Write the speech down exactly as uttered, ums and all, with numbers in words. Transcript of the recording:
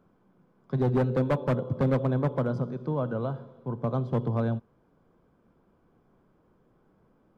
kejadian tembak pada tembak menembak pada saat itu adalah merupakan suatu hal yang